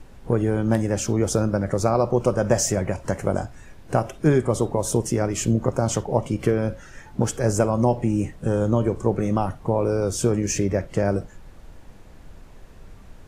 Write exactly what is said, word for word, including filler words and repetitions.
hogy mennyire súlyos az embernek az állapota, de beszélgettek vele. Tehát ők azok a szociális munkatársak, akik most ezzel a napi nagyobb problémákkal, szörnyűségekkel